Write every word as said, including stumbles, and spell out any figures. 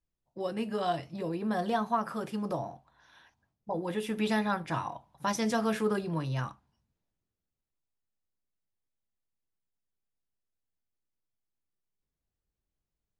我那个有一门量化课听不懂，我我就去 B 站上找，发现教科书都一模一样。